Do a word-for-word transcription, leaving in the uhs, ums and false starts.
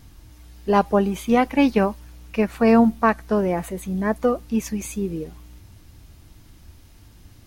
La policía creyó que fue un pacto de asesinato y suicidio.